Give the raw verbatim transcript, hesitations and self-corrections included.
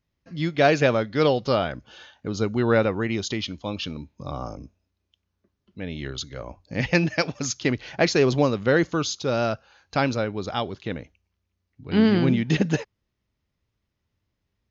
You guys have a good old time. It was a, we were at a radio station function um, many years ago, and that was Kimmy. Actually, it was one of the very first uh, times I was out with Kimmy when, mm. you, when you did that.